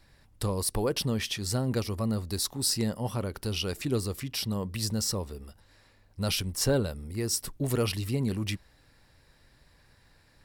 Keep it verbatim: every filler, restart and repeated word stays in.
To społeczność zaangażowana w dyskusję o charakterze filozoficzno-biznesowym. Naszym celem jest uwrażliwienie ludzi